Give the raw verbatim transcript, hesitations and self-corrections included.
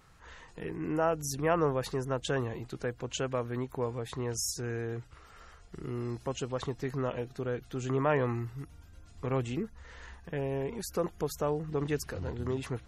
nad zmianą właśnie znaczenia i tutaj potrzeba wynikła właśnie z potrzeb właśnie tych, które, którzy nie mają rodzin i stąd powstał Dom Dziecka. Także mieliśmy